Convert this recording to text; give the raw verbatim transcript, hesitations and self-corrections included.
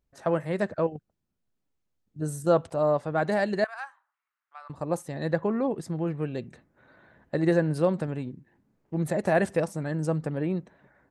تحول ناحيتك او بالظبط. اه فبعدها قال لي ده بقى، بعد ما خلصت يعني ده كله اسمه بوش بول ليج. قال لي ده زي نظام تمرين. ومن ساعتها عرفت اصلا ايه نظام تمرين.